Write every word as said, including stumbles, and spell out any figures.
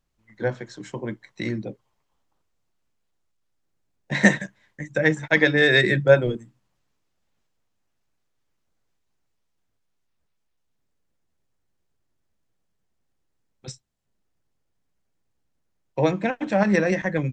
الجرافيكس وشغل التقيل ده. انت عايز حاجه اللي هي ايه البلوه دي؟ بس هو امكانياته عاليه لاي حاجه من